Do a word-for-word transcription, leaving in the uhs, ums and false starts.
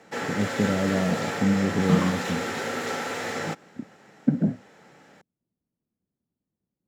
تؤثر على كمية البيانات.